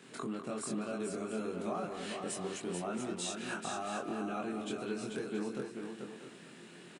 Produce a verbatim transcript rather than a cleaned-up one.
Na talasima Radio Beograda dva, ja sam Boris Milanović, a u narednih četrdeset pet minuta